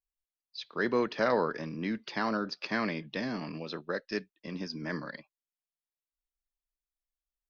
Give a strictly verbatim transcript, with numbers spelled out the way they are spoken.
Scrabo Tower in New Townards, County Down was erected in his memory.